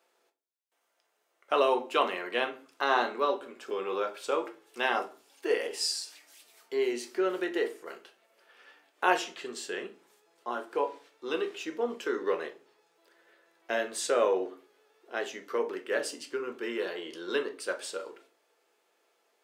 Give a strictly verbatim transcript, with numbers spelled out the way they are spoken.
Hello, John here again, and welcome to another episode. Now, this is going to be different. As you can see, I've got Linux Ubuntu running. And so, as you probably guess, it's going to be a Linux episode.